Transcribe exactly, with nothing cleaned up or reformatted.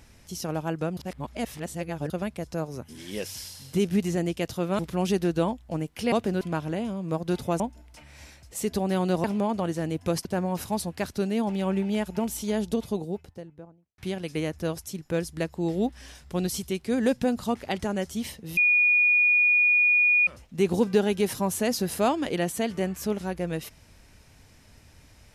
sur leur album F, la saga quatre-vingt-quatorze. Yes. Début des années quatre-vingts, vous plongez dedans. On est clair. Et notre Marley, hein, mort de trois ans. C'est tourné en Europe dans les années post, notamment en France, ont cartonné, ont mis en lumière dans le sillage d'autres groupes tels Burning Spear, les Gladiators, Steel Pulse, Black Uhuru, pour ne citer que le punk rock alternatif. Des groupes de reggae français se forment et la scène dancehall ragamuffin